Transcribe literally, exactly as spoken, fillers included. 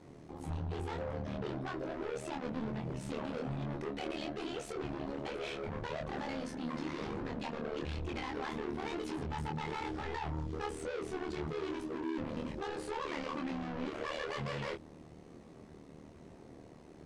Sì, esatto, in quanto noi siamo venuti, seguiremo tutte delle bellissime virtù. Vai a trovare le spingi, andiamo noi, ti daranno anche un forense se possa parlare con loro. Ma sì, sono gentili e disponibili, ma non sono belle come noi.